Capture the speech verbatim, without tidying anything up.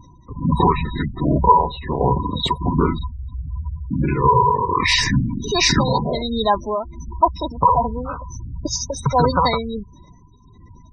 quand j'ai fait le tour hein, sur, euh, sur Footbase. Mais euh, je suis... Je suis comment t'avais mis la voix. Oh, c'est pas vu. Je savais que t'avais mis